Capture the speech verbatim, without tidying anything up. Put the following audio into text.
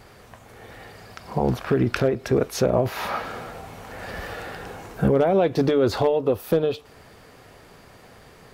Holds pretty tight to itself. And what I like to do is hold the finished